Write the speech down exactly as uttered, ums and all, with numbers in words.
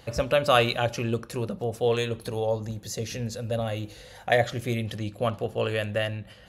Like sometimes I actually look through the portfolio, look through all the positions, and then I, I actually feed into the quant portfolio and then